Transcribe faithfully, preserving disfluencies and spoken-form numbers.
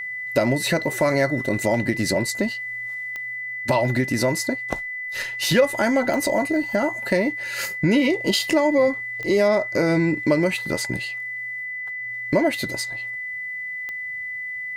Da muss ich halt auch fragen, ja gut, und warum gilt die sonst nicht? Warum gilt die sonst nicht? Hier auf einmal ganz ordentlich? Ja, okay. Nee, ich glaube eher, ähm, man möchte das nicht. Man möchte das nicht.